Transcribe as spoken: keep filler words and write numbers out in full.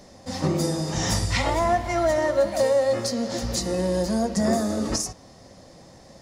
Have you ever heard two turtle doves?